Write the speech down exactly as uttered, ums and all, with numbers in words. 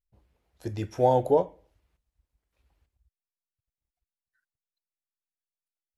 Vous faites des points ou quoi?